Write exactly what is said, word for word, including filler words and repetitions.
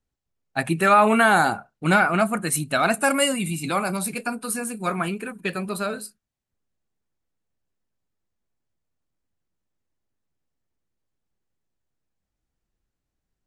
Aquí te va una, una, una fuertecita. Van a estar medio dificilonas. No sé qué tanto seas de jugar Minecraft, qué tanto sabes.